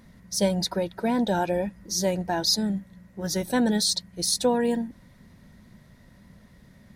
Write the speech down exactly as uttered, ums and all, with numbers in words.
Zhang's great-granddaughter, Zhang Baosun, was a feminist, historian,